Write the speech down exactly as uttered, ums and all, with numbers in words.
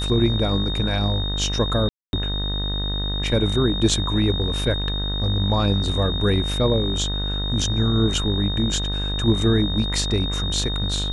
floating down the canal, struck our boat, which had a very disagreeable effect on the minds of our brave fellows, whose nerves were reduced to a very weak state from sickness.